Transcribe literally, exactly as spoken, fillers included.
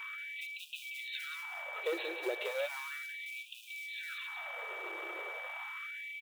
Es la que da